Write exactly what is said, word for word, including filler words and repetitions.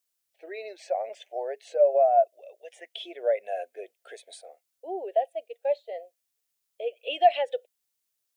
three new songs for it, so, uh, what's the key to writing a good Christmas song? Ooh, that's a good question. It either has to